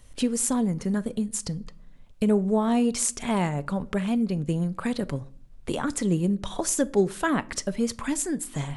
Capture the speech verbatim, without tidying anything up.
She was silent another instant, in a wide stare comprehending the incredible, the utterly impossible fact of his presence there.